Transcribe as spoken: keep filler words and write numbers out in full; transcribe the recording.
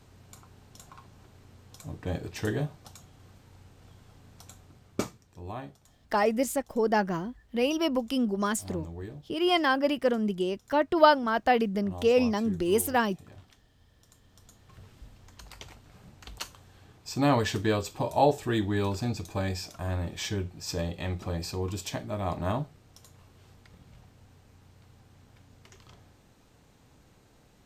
update the trigger, the light. ಕಾಯ್ದಿರ್ಸಕ್ ಹೋದಾಗ railway booking ಗುಮಾಸ್ತರು ಹಿರಿಯ ನಾಗರಿಕರೊಂದಿಗೆ ಕಟುವಾಗಿ ಮಾತಾಡಿದ್ದನ್ ಕೇಳಿ ನಂಗೆ ಬೇಸರ ಆಯ್ತು. So now we should be able to put all three wheels into place and it should say in place. So we'll just check that out now.